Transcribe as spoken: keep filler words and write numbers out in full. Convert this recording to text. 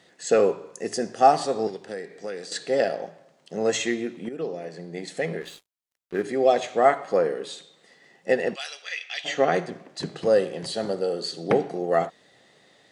So it's impossible to play, play a scale unless you're u- utilizing these fingers. But if you watch rock players, and, and by the way, I tried to, to play in some of those local rock,